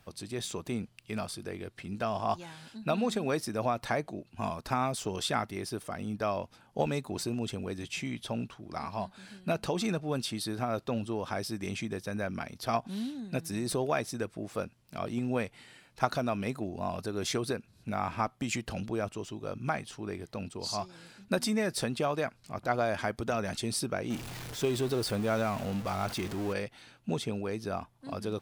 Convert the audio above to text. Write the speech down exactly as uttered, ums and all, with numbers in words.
我直接锁定严老师的一个频道哈。Yeah, 那目前为止的话，台股哈它所下跌是反映到欧美股市目前为止区域冲突啦哈。Mm-hmm. 那投信的部分其实它的动作还是连续的站在买超， mm-hmm. 那只是说外资的部分啊，因为他看到美股啊这个修正，那他必须同步要做出个卖出的一个动作哈。那今天的成交量啊大概还不到两千四百亿，所以说这个成交量我们把它解读为目前为止啊啊这个